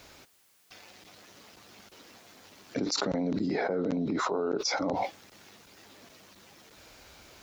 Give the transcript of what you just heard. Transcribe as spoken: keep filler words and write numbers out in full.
It's going to be heaven before it's hell.